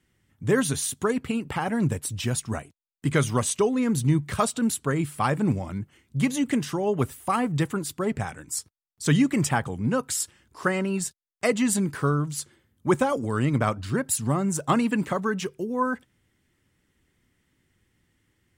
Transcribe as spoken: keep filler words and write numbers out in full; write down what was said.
There's a spray paint pattern that's just right. Because Rust-Oleum's new Custom Spray five in one gives you control with five different spray patterns. So you can tackle nooks, crannies, edges, and curves without worrying about drips, runs, uneven coverage, or